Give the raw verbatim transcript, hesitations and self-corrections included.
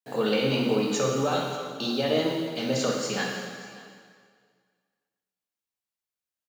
lehenengo hitzordua hilaren hemezortzian.